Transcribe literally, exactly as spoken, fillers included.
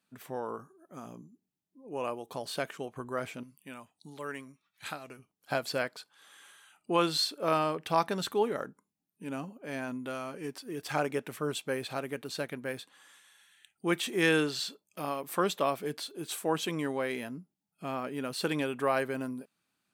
for um, what I will call sexual progression, you know, learning how to have sex, was uh, talk in the schoolyard, you know, and uh, it's it's how to get to first base, how to get to second base, which is, uh, first off, it's it's forcing your way in, uh, you know, sitting at a drive-in and